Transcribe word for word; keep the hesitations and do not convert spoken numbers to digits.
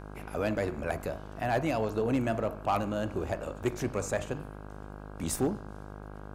I went back to Malacca, and I think I was the only member of parliament who had a victory procession, peaceful,